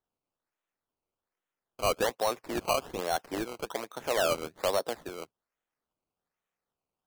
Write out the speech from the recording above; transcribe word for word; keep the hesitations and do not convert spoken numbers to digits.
Não, tem um ponto que fala assim, aqui não tem como cancelar, só vai pra cima.